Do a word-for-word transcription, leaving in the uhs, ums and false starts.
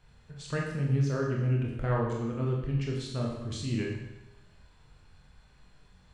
Strengthening his argumentative powers with another pinch of snuff, proceeded.